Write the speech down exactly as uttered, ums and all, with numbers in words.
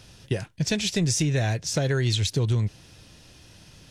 Yeah. It's interesting to see that cideries are still doing